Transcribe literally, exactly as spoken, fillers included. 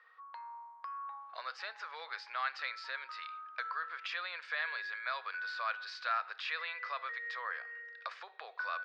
On the tenth of August nineteen seventy, a group of Chilean families in Melbourne decided to start the Chilean Club of Victoria, a football club